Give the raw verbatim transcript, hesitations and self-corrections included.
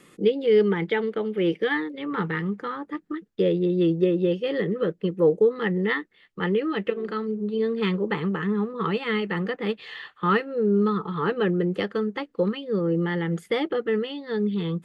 Nếu như mà trong công việc á, nếu mà bạn có thắc mắc về về về về, về cái lĩnh vực nghiệp vụ của mình á, mà nếu mà trong công ngân hàng của bạn bạn không hỏi ai, bạn có thể hỏi hỏi mình mình cho contact của mấy người mà làm sếp ở bên mấy ngân hàng